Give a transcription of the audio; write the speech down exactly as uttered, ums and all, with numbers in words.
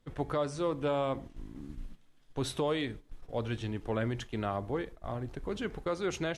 je pokazao da postoji određeni polemički naboj, ali takođe je pokazao još nešto